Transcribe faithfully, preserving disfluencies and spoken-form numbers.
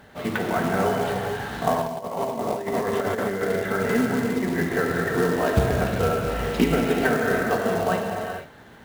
people I know. Um, but ultimately, of course, I think you have to turn inward to give your character to real life. You have to, even if the character is nothing like